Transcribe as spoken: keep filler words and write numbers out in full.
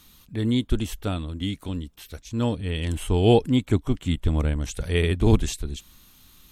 レニート・リスターのリー・コニッツたちの、えー、演奏をにきょく聴いてもらいました。えー、どうでしたでしょうか。